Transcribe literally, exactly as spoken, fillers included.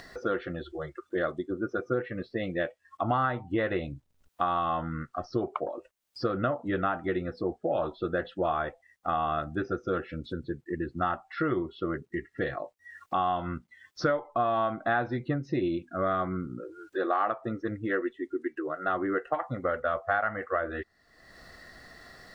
assertion is going to fail, because this assertion is saying that, am I getting um, a SOAP fault? So no, you're not getting a SOAP fault. So that's why uh, this assertion, since it, it is not true, so it, it failed. Um, so um, as you can see, um, there are a lot of things in here which we could be doing. Now, we were talking about uh, parameterization.